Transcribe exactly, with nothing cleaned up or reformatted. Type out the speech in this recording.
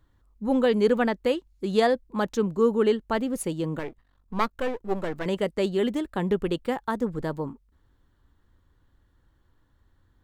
உங்கள் நிறுவனத்தை யெல்ப் மற்றும் கூகிளில் பதிவு செய்யுங்கள், மக்கள் உங்கள் வணிகத்தை எளிதில் கண்டுபிடிக்க அது உதவும்.